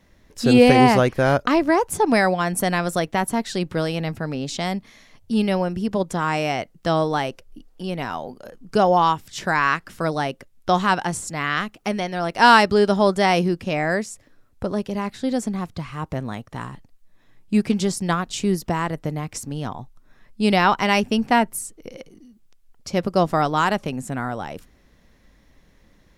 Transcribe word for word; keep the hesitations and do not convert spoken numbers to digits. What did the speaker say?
and yeah. things like that. I read somewhere once and I was like, that's actually brilliant information. You know, when people diet, they'll like, you know, go off track for like, they'll have a snack and then they're like, oh, I blew the whole day. Who cares? But like, it actually doesn't have to happen like that. You can just not choose bad at the next meal, you know? And I think that's typical for a lot of things in our life.